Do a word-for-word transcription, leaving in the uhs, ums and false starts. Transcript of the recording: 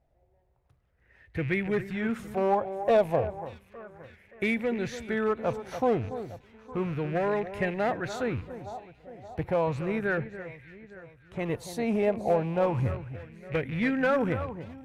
to be with you forever, even the Spirit of truth, whom the world cannot receive, because neither can it see him or know him. But you know him,